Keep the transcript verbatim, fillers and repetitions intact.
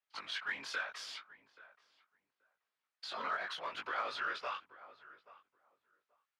Some screen sets. Sonar X one's browser is the